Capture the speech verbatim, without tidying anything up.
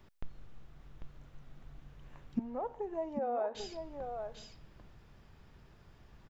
Ну ты даешь, ну ты даешь.